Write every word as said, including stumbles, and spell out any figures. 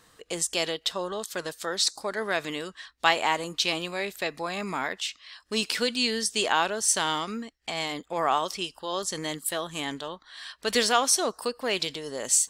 is get a total for the first quarter revenue by adding January, February, and March. We could use the auto sum and or alt equals and then fill handle, but there's also a quick way to do this.